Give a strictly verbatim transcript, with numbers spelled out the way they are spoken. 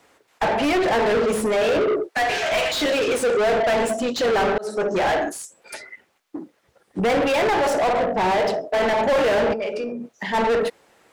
appeared under his name, but it actually is a work by his teacher Lampros Photiadis. When Vienna was occupied by Napoleon in eighteen